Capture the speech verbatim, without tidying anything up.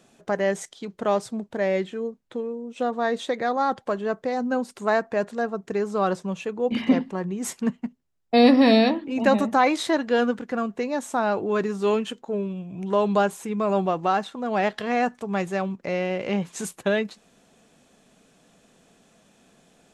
Parece que o próximo prédio tu já vai chegar lá, tu pode ir a pé. Não, se tu vai a pé, tu leva três horas. Tu não chegou porque é planície, né? Aham, Então tu aham. tá enxergando porque não tem essa o horizonte com lomba acima, lomba abaixo, não é reto, mas é, um, é, é distante.